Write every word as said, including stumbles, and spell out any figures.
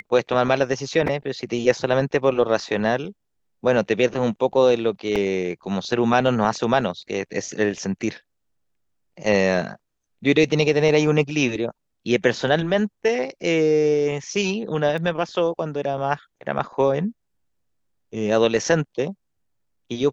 puedes tomar malas decisiones, pero si te guías solamente por lo racional, bueno, te pierdes un poco de lo que como ser humano nos hace humanos, que es el sentir. Eh, yo creo que tiene que tener ahí un equilibrio. Y eh, personalmente, eh, sí, una vez me pasó cuando era más, era más joven, eh, adolescente, y yo